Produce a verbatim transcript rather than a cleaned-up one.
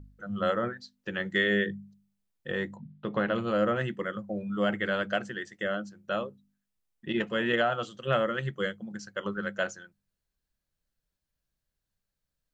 eran ladrones, tenían que eh, co- coger a los ladrones y ponerlos en un lugar que era la cárcel, y ahí se quedaban sentados. Y después llegaban los otros ladrones y podían como que sacarlos de la cárcel.